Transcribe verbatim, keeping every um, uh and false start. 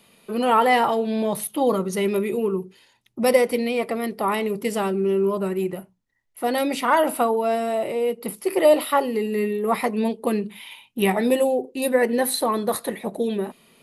بنقول عليها او مسطورة زي ما بيقولوا. بدأت ان هي كمان تعاني وتزعل من الوضع دي ده. فانا مش عارفة هو إيه تفتكر ايه الحل اللي الواحد ممكن يعمله يبعد نفسه عن ضغط الحكومة؟